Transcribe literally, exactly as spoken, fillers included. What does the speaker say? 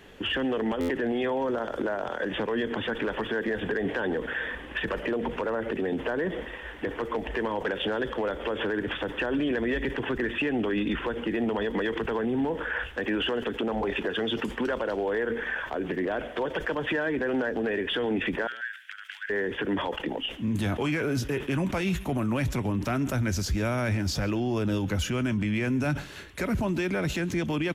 normal que ha tenido la, la, el desarrollo espacial que la Fuerza Aérea tiene hace treinta años. Se partieron con programas experimentales, después con temas operacionales como el actual satélite Fosar Charlie, y a medida que esto fue creciendo y, y fue adquiriendo mayor, mayor protagonismo, la institución efectuó una modificación de su estructura para poder albergar todas estas capacidades y dar una, una dirección unificada para ser más óptimos. Ya, oiga, en un país como el nuestro, con tantas necesidades en salud, en educación, en vivienda, ¿qué responderle a la gente que podría